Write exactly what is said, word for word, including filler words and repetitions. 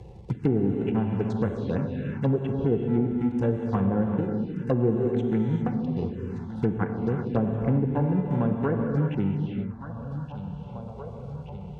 A theory which I have expressed today, and which appeared to you as chimerical, are really extremely practical. So practical that I depend upon them for my bread and cheese.